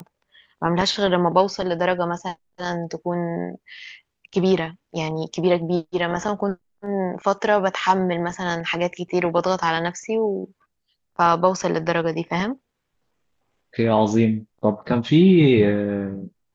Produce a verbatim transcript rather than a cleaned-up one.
ما بعملهاش غير لما بوصل لدرجة مثلا تكون كبيرة، يعني كبيرة كبيرة مثلا، كنت فترة بتحمل مثلا حاجات كتير وبضغط على نفسي و... فبوصل للدرجة دي، فاهم؟ اوكي عظيم. طب كان في